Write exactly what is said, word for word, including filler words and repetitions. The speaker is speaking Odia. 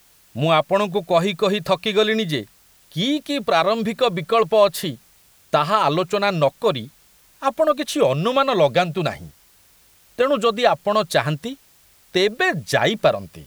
ମୁଁ ଆପଣଙ୍କୁ କହି କହି ଥକି ଗଲିଣି ଯେ କି କି ପ୍ରାରମ୍ଭିକ ବିକଳ୍ପ ଅଛି ତାହା ଆଲୋଚନା ନକରି ଆପଣ କିଛି ଅନୁମାନ ଲଗାନ୍ତୁ ନାହିଁ, ତେଣୁ ଯଦି ଆପଣ ଚାହାନ୍ତି, ତେବେ ଯାଇପାରନ୍ତି।